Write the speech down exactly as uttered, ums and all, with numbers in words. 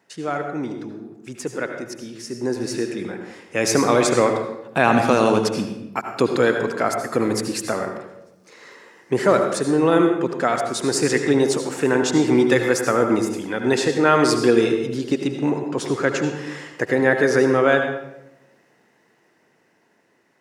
Šívárku mýtů, více praktických, si dnes vysvětlíme. Já jsem Aleš Rod. A já Michal Jalovecký. A toto je podcast ekonomických staveb. Michale, v předminulém podcastu jsme si řekli něco o finančních mýtech ve stavebnictví. Na dnešek nám zbyly, i díky tipům od posluchačů, také nějaké zajímavé